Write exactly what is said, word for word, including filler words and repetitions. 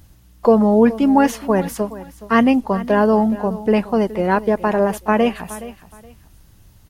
Como último esfuerzo, han encontrado un complejo de terapia para las parejas.